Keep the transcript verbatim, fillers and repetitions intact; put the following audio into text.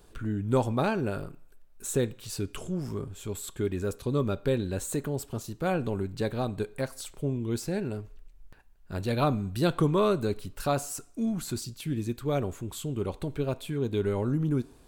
plus normale, celle qui se trouve sur ce que les astronomes appellent la séquence principale dans le diagramme de Hertzsprung-Russell, un diagramme bien commode qui trace où se situent les étoiles en fonction de leur température et de leur lumino-